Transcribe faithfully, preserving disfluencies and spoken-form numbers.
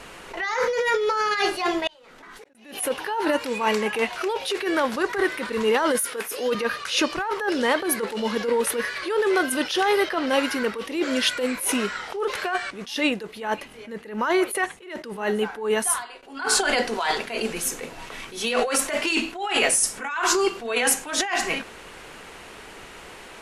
Разними мазями. З дитсадка врятувальники. Хлопчики наввипередки приміряли спецодяг. Щоправда, не без допомоги дорослих. Юним надзвичайникам навіть і не потрібні штанці. Куртка від шиї до п'ят. Не тримається і рятувальний пояс. У нашого рятувальника, іди сюди, є ось такий пояс, справжній пояс пожежник.